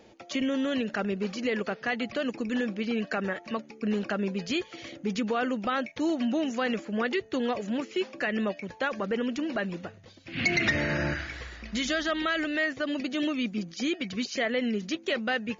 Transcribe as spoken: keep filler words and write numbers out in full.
chinunu ninkame biji le lukakadi to nkubinu biji ninkame ninkame biji biji bwalu bantu mbumvwa ni fumwadi tunga uvumufika ni makuta bwabene mujimu bamiba Dijoja malu menza mubiji mubibiji biji bishale ni jike babi